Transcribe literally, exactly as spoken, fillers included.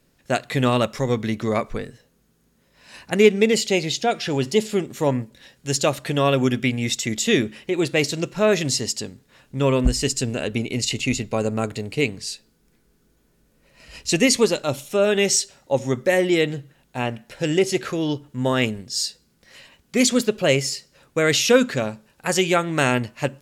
that Kunala probably grew up with. And the administrative structure was different from the stuff Kunala would have been used to too. It was based on the Persian system, not on the system that had been instituted by the Maghdan kings. So this was a furnace of rebellion and political minds. This was the place where Ashoka, as a young man, had